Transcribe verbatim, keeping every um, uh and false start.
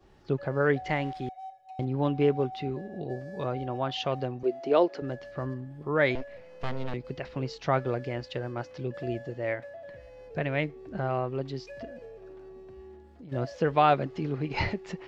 look are very tanky, and you won't be able to, uh, you know, one-shot them with the ultimate from Rey, then, you know, you could definitely struggle against Jedi Master Luke lead there. But anyway, uh, let's just, you know, survive until we get